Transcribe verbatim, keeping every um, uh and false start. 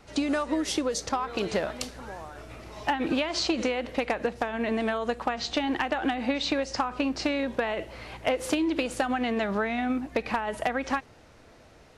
Do you know who she was talking to? Um, yes, she did pick up the phone in the middle of the question. I don't know who she was talking to, but it seemed to be someone in the room, because every time